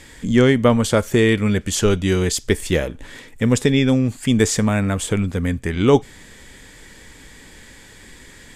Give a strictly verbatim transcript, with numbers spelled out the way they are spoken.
Y hoy vamos a hacer un episodio especial. Hemos tenido un fin de semana absolutamente loco.